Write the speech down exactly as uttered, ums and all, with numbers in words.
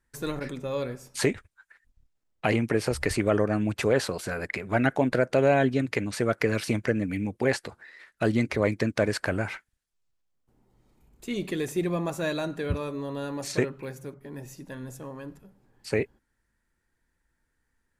de los reclutadores. Sí, hay empresas que sí valoran mucho eso, o sea, de que van a contratar a alguien que no se va a quedar siempre en el mismo puesto, alguien que va a intentar escalar. Sí, que les sirva más adelante, ¿verdad? No nada más para Sí, el puesto que necesitan en ese momento. sí.